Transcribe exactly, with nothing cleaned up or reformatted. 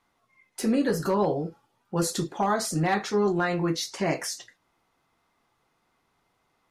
Tamida's goal was to parse natural language text.